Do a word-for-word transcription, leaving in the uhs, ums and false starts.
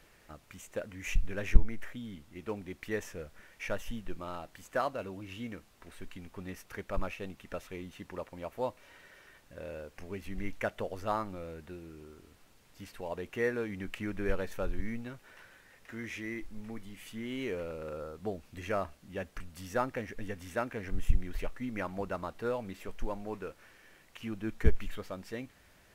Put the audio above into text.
pista, du, de la géométrie et donc des pièces châssis de ma pistarde à l'origine, pour ceux qui ne connaîtraient pas ma chaîne et qui passeraient ici pour la première fois. Euh, pour résumer, quatorze ans d'histoire avec elle, une Clio deux R S phase un que j'ai modifié, euh, bon déjà il y a plus de dix ans, quand je, il y a dix ans quand je me suis mis au circuit, mais en mode amateur, mais surtout en mode Clio deux Cup X soixante-cinq.